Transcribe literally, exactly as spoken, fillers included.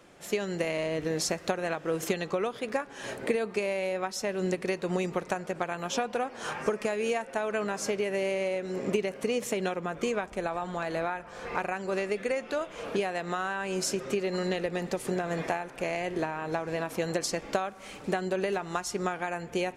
del sector de la producción ecológica. Creo que va a ser un decreto muy importante para nosotros porque había hasta ahora una serie de directrices y normativas que la vamos a elevar a rango de decreto y además insistir en un elemento fundamental que es la, la ordenación del sector, dándole las máximas garantías